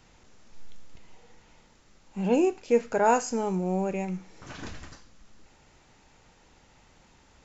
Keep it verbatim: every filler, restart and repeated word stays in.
рыбки в красном море